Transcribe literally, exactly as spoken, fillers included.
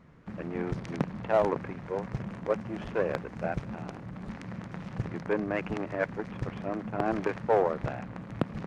and you, you tell the people what you said at that time. You've been making efforts for some time before that.